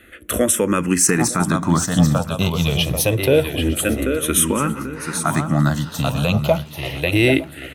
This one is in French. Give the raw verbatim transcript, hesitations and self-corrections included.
Transforma Bruxelles, espace de coworking et Innovation Center, ce soir, avec mon invité Lenka et